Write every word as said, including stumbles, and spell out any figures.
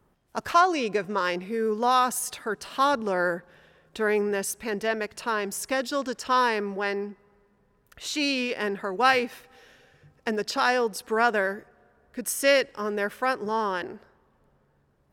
A colleague of mine who lost her toddler during this pandemic time scheduled a time when she and her wife and the child's brother could sit on their front lawn